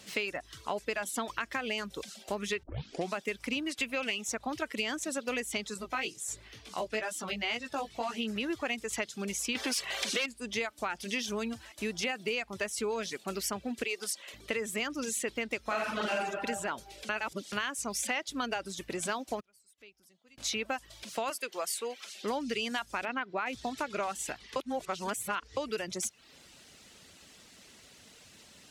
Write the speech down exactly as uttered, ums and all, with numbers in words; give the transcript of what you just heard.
feira a Operação Acalento, com o objetivo de combater crimes de violência contra crianças e adolescentes no país. A operação inédita ocorre em mil e quarenta e sete municípios desde o dia quatro de junho e o dia D acontece hoje, quando são cumpridos trezentos e setenta e quatro mandados de prisão. Na Paraná, são sete mandados de prisão contra suspeitos em Curitiba, Foz do Iguaçu, Londrina, Paranaguá e Ponta Grossa. Ou durante esse